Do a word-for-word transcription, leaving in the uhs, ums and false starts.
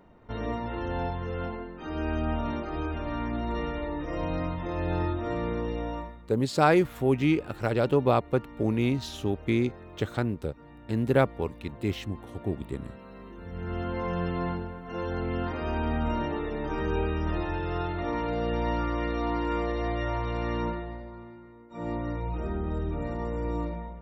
تٔمِس آیہِ فوجی اخراجاتو باپتھ پوٗنے، سوپے، چکھن تہٕ اندرا پورٕکہِ دیشمُکھ حقوٗق دِنہٕ۔